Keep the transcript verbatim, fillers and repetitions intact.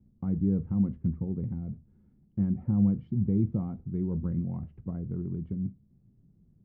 idea of how much control they had and how much they thought they were brainwashed by the religion.